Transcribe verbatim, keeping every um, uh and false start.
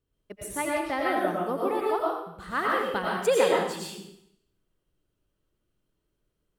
ୱେବସାଇଟଟାର ରଙ୍ଗ ଗୁଡ଼ାକ ଭାରି ବାଜେ ଲାଗୁଛି।